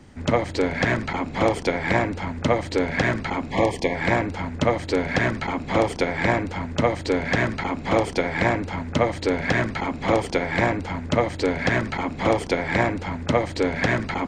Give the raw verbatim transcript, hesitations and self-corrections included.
Puff the hand pump, puff the hand pump, puff the hand pump, puff the hand pump, puff the hand pump, puff the hand pump, puff the hand pump, puff the hand pump, puff the hand pump, puff the hand pump, puff the hand pump, puff the hand pump, puff the hand pump.